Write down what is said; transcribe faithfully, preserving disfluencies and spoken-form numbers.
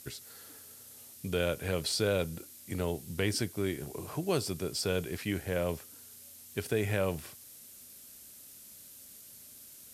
that have said, you know, basically, who was it that said if you have, if they have